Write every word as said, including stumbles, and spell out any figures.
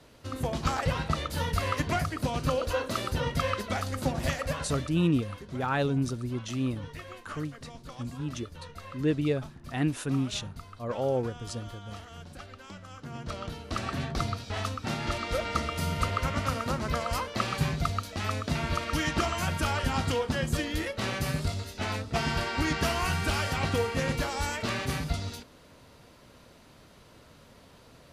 Sardinia, the islands of the Aegean, Crete and Egypt, Libya and Phoenicia are all represented there.